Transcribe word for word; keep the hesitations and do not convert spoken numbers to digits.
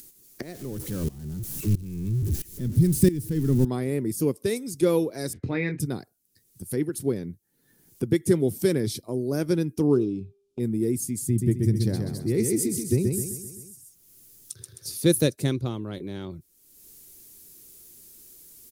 at North Carolina. Mm-hmm. And Penn State is favored over Miami. So if things go as planned tonight, the favorites win, the Big Ten will finish eleven and three in the A C C Big, Big Ten, Ten Challenge. The A C C stinks. It's fifth at KenPom right now.